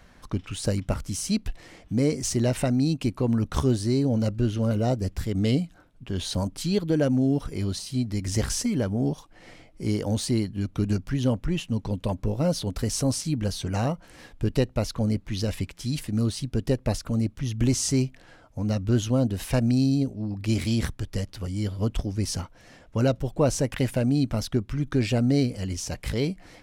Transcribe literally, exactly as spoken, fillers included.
que tout ça y participe, mais c'est la famille qui est comme le creuset, on a besoin là d'être aimé, de sentir de l'amour et aussi d'exercer l'amour. Et on sait de, que de plus en plus nos contemporains sont très sensibles à cela, peut-être parce qu'on est plus affectif, mais aussi peut-être parce qu'on est plus blessé. On a besoin de famille ou guérir peut-être, voyez, retrouver ça. Voilà pourquoi sacrée famille, parce que plus que jamais elle est sacrée.